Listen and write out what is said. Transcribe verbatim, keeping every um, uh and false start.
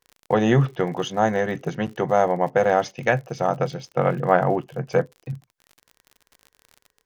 Oli juhtum, kus naine üritas mitu päeva oma perearsti kätte saada, sest tal oli vaja uut retsepti.